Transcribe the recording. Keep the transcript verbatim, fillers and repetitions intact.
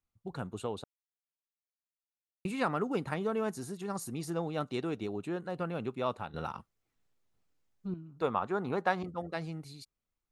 不肯不受伤。你去想嘛，如果你谈一段恋爱只是就像史密斯任务一样叠对叠，我觉得那段恋爱你就不要谈了啦。嗯，对嘛，就是你会担心东担心西。